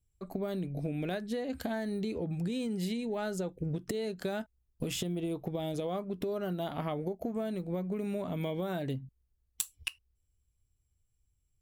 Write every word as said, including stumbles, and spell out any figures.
kuba niguhumura gye kandi obwingi waaza kuguteeka oshemereire kubanza wagutoorana ahabw'okuba niguba gurimu amabaare.